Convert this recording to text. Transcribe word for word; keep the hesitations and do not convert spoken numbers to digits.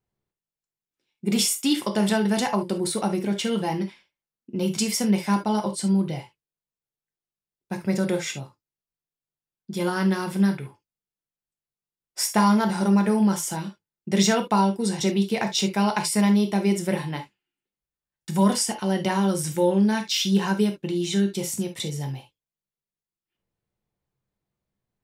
Když Steve otevřel dveře autobusu a vykročil ven, nejdřív jsem nechápala, o co mu jde. Pak mi to došlo. Dělá návnadu. Stál nad hromadou masa, držel pálku z hřebíky a čekal, až se na něj ta věc vrhne. Tvor se ale dál zvolna číhavě plížil těsně při zemi.